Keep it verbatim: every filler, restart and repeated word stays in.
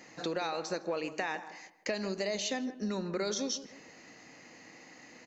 naturals de qualitat que nodreixen nombrosos